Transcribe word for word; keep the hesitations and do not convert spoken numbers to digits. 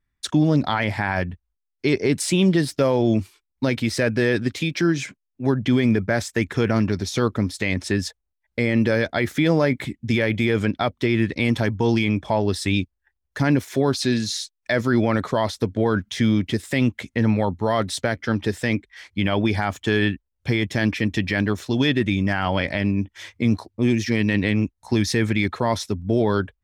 schooling I had, it, it seemed as though, like you said, the, the teachers were doing the best they could under the circumstances. And uh, I feel like the idea of an updated anti-bullying policy kind of forces everyone across the board to to think in a more broad spectrum, to think, you know, we have to pay attention to gender fluidity now and inclusion and inclusivity across the board.